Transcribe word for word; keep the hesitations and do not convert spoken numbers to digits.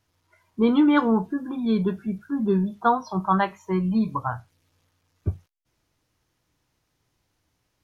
Les numéros publiés depuis plus de huit ans sont en accès libre.